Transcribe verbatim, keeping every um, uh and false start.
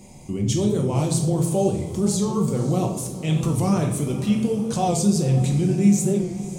to enjoy their lives more fully, preserve their wealth, and provide for the people, causes, and communities they